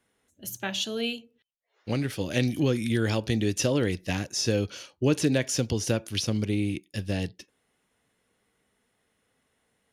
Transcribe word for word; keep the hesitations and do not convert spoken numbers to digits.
especially. Wonderful. And well, you're helping to accelerate that. So what's the next simple step for somebody that